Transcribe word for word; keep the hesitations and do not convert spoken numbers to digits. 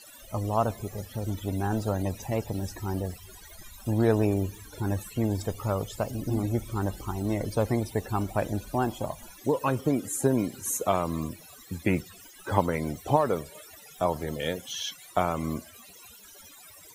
a lot of people have chosen to do menzoid, and they've taken this kind of really kind of fused approach that you know, you've kind of pioneered. So I think it's become quite influential. Well, I think since um, becoming part of L V M H, um,